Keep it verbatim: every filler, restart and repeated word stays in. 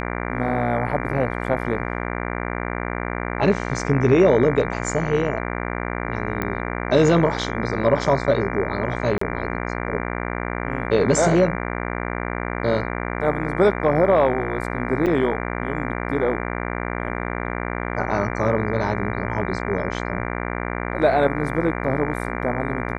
ما ما حبيتهاش مش عارف ليه. عارف في اسكندريه والله بجد بحسها هي يعني انا زي ما اروحش ما اروحش اقعد فيها اسبوع، انا اروح فيها يوم عادي بس إيه بس لا هي اه انا بالنسبه لي القاهره او اسكندريه يوم يوم بكتير قوي يعني. لا انا القاهره بالنسبه لي عادي ممكن اروح اقعد اسبوع قشطه. لا انا بالنسبه لي القاهره، بص انت يا معلم انت